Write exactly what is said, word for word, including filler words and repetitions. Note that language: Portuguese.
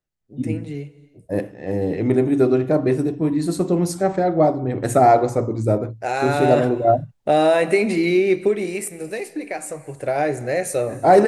Entendi. É, eu me lembro que deu dor de cabeça. Depois disso, eu só tomo esse café aguado mesmo. Essa água saborizada. Se eu chegar num Ah, lugar. ah, entendi. Por isso, não tem explicação por trás, né? Só.